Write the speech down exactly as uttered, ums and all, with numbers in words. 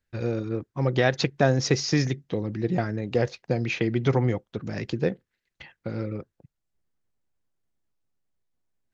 Ee, ama gerçekten sessizlik de olabilir. Yani gerçekten bir şey, bir durum yoktur belki de. Ee,